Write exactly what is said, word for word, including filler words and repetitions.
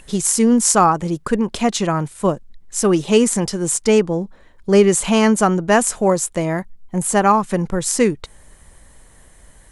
He soon saw that he couldn't catch it on foot, so he hastened to the stable, laid his hands on the best horse there, and set off in pursuit.